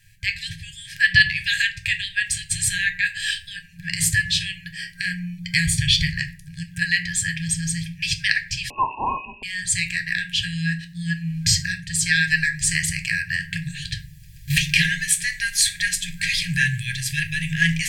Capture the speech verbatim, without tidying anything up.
der Kochberuf hat dann überhand genommen sozusagen und ist dann schon an erster Stelle. Und Ballett ist etwas, was ich nicht mehr aktiv sehr gerne anschaue und habe das jahrelang sehr, sehr gerne gemacht. Wie kam es denn dazu, dass du Köchin werden wolltest? Weil bei dem einen ist